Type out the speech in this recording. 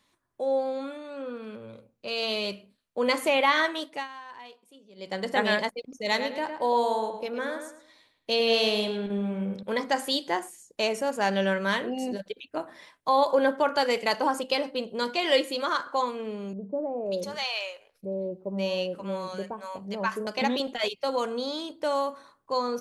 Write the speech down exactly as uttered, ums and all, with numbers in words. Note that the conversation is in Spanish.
un, eh, una cerámica, ay, sí, sí, letantes también Ajá. hacemos cerámica, Cerámica o o qué qué más, más. Em, unas tacitas, eso, o sea, lo normal, Mm, lo típico, o unos portarretratos, así que los pin- no es que lo hicimos a- con bichos bicho de, de, de como de, de, como, de, de no, pastas, de no, pasto, sino que era ujú. pintadito bonito, con